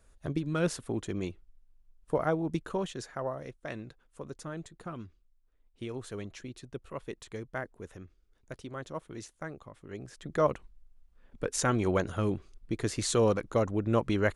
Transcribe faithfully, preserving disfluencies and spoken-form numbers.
and be merciful to me, for I will be cautious how I offend for the time to come. He also entreated the prophet to go back with him, that he might offer his thank offerings to God. But Samuel went home, because he saw that God would not be reconciled